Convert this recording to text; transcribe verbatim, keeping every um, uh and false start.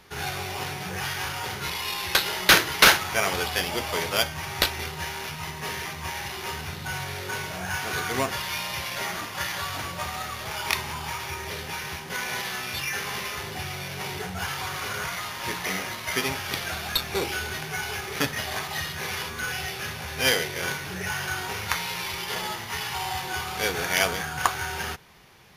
Don't know whether it's any good for you though. That's a good one. Fitting. There we go. There's the housing.